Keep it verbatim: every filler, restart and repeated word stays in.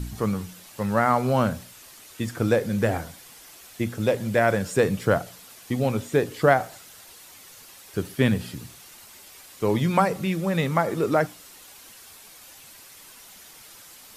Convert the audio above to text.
from the from round one, he's collecting data. He's collecting data and setting traps. He want to set traps to finish you. So you might be winning. It might look like